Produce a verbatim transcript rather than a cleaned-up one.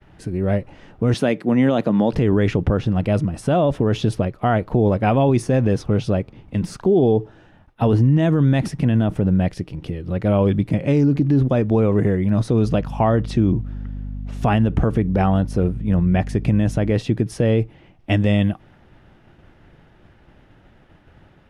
basically, right? Where it's like when you're like a multiracial person, like as myself, where it's just like, all right, cool. Like I've always said this, where it's like in school, I was never Mexican enough for the Mexican kids. Like I'd always be, hey, look at this white boy over here, you know? So it was like hard to find the perfect balance of, you know, Mexicanness, I guess you could say. And then